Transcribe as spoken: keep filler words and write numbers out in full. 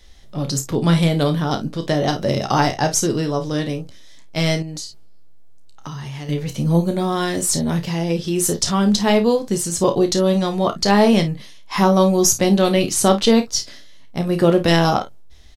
I'll just put my hand on heart and put that out there. I absolutely love learning. And I had everything organised and, okay, here's a timetable. This is what we're doing on what day and how long we'll spend on each subject. And we got about